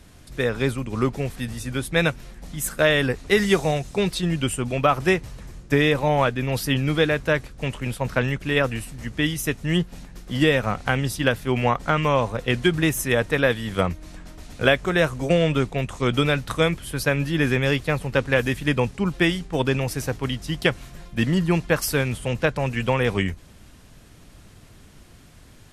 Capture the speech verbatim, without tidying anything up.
espère résoudre le conflit d'ici deux semaines. Israël et l'Iran continuent de se bombarder. Téhéran a dénoncé une nouvelle attaque contre une centrale nucléaire du sud du pays cette nuit. Hier, un missile a fait au moins un mort et deux blessés à Tel Aviv. La colère gronde contre Donald Trump. Ce samedi, les Américains sont appelés à défiler dans tout le pays pour dénoncer sa politique. Des millions de personnes sont attendues dans les rues.